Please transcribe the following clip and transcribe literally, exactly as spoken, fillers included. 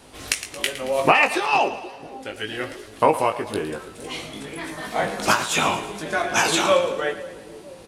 Lasso! Is that video? Oh fuck, it's video. Lasso! Lasso!